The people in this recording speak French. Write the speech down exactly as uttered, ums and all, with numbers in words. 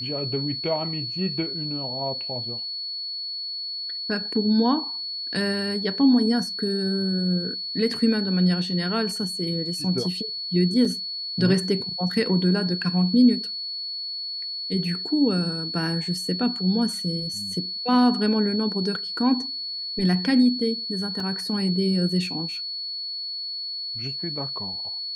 Je dirais de huit heures à midi, de une heure à trois heures. Bah, pour moi, il n'y a pas moyen à ce que l'être humain, de manière générale, ça c'est les six heures. scientifiques qui le disent, de Mhm. rester concentré au-delà de quarante minutes. Et du coup, euh, bah, je sais pas, pour moi, c'est, c'est pas vraiment le nombre d'heures qui compte, mais la qualité des interactions et des euh, échanges. Je suis d'accord.